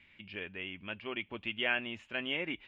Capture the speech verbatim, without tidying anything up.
dei maggiori quotidiani stranieri